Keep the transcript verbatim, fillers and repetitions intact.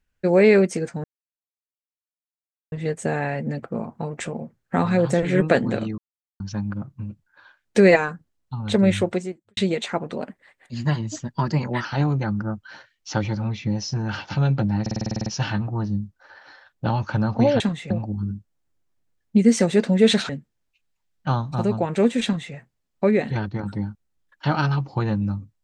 对我也有几个同同学在那个澳洲，然后还哦，有在日他说英本的。国也有两三个，嗯，对呀，哦，对，这么一说，不记不是也差不多了？诶那也是。哦，对，我还有两个小学同学是，他们本来是韩国人，然后可能回哦，韩上学，国了。你的小学同学是韩，啊啊啊，跑到广州去上学，好远。对啊，对啊，对啊，还有阿拉伯人呢。